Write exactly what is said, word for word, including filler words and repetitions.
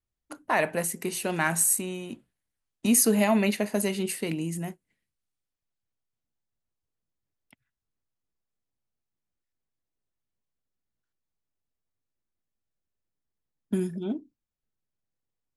Para para se questionar se isso realmente vai fazer a gente feliz, né? Uhum.